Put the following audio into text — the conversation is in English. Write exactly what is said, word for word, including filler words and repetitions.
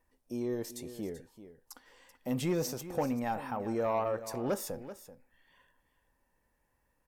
ears to hear. And Jesus is pointing out how we are to listen.